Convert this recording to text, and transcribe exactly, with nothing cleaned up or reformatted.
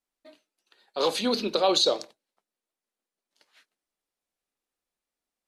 Ɣef yiwet n tɣawsa.